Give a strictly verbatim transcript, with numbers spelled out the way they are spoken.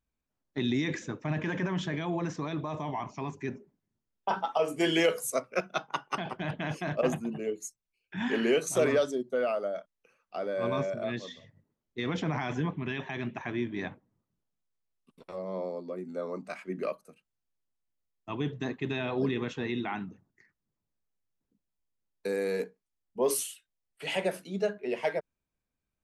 اللي يكسب، فانا كده كده مش هجاوب ولا سؤال بقى طبعا، خلاص كده. قصدي اللي يخسر. قصدي اللي يخسر. اللي يخسر خلاص. يعزم التاني على على خلاص قهوة طبعا. ماشي. يا باشا انا هعزمك من غير حاجه، انت حبيبي يعني. اه والله، لا وانت حبيبي اكتر. طب ابدا كده، قول يا باشا ايه اللي عندك. آه، بص، في حاجة في ايدك، هي حاجة